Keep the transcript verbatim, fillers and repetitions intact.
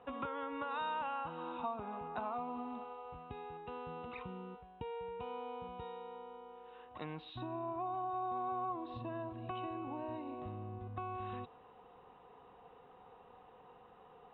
burn my heart out. And so sadly